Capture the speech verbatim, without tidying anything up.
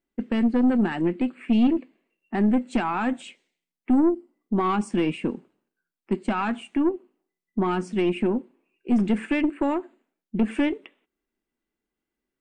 depends on the magnetic field and the charge to mass ratio. The charge to mass ratio is different for different